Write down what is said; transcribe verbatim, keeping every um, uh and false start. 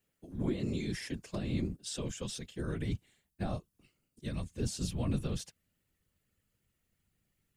when you should claim Social Security. Now, you know, this is one of those